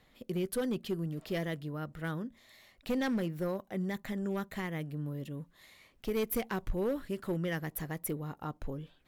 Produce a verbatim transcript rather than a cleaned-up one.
Iretwo nĩ kĩgunyũ kĩa rangi wa brown, kĩna maitho na kanua ka rangi mwerũ. Kĩrĩte apple gĩkaumĩra gatagatĩ wa apple.